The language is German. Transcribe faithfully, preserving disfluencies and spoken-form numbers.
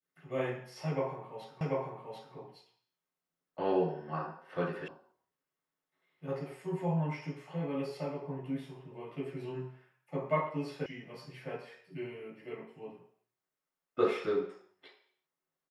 weil Cyberpunk rausge Cyberpunk rausgekommen ist. Oh Mann, voll die Versch Er hatte fünf Wochen am Stück frei, weil er Cyberpunk durchsuchen wollte für so 'n verbuggtes, was nicht fertig, äh, developed wurde. Das stimmt.